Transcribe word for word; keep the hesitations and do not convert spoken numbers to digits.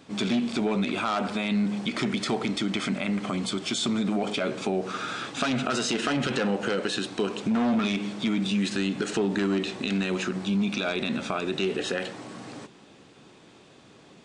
delete the one that you had, then you could be talking to a different endpoint. So it's just something to watch out for. Fine, as I say, fine for demo purposes, but normally you would use the, the full GUID in there, which would uniquely identify the data set.